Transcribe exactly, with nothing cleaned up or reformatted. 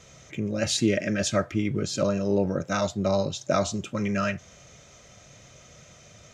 Last year, M S R P was selling a little over a thousand dollars, one thousand twenty-nine.